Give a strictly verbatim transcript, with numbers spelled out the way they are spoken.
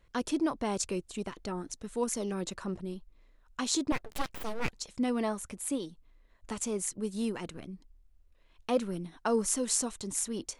I could not bear to go through that dance before so large a company. I should not attack so much if no one else could see. That is, with you, Edwin. Edwin, oh, so soft and sweet,